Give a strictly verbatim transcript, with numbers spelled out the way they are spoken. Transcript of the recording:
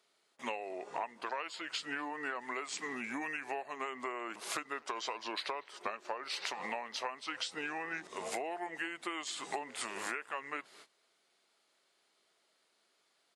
Genau, am dreißigsten Juni, am letzten Juni-Wochenende findet das also statt. Nein, falsch, zum neunundzwanzigsten Juni. Worum geht es und wer kann mit?